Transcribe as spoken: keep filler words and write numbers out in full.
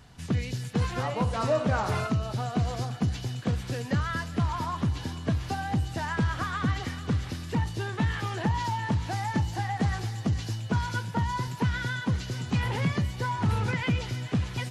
A boca a boca.